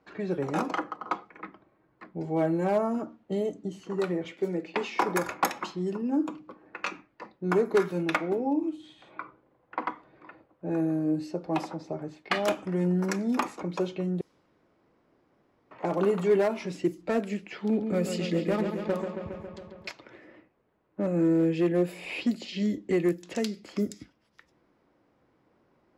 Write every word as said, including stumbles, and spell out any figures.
plus rien. Voilà, et ici derrière, je peux mettre les Sugar Peel, le Golden Rose, euh, ça pour l'instant ça reste là, le Nyx, comme ça je gagne de... Alors les deux là, je sais pas du tout euh, si je les garde ou pas. Euh, j'ai le Fiji et le Tahiti.